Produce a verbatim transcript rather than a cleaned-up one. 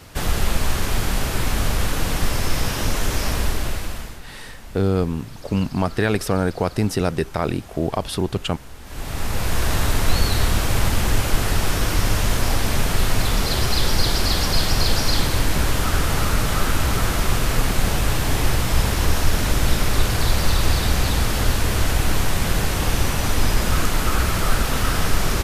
cu materiale extraordinare, cu atenție la detalii, cu absolut tot ce am.